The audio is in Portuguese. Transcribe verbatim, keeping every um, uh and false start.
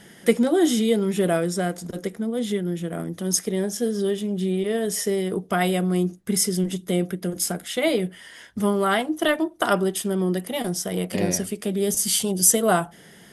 Tecnologia no geral, exato, da tecnologia no geral. Então, as crianças hoje em dia, se o pai e a mãe precisam de tempo e estão de saco cheio, vão lá e entregam um tablet na mão da criança. Aí a criança É, fica ali assistindo, sei lá.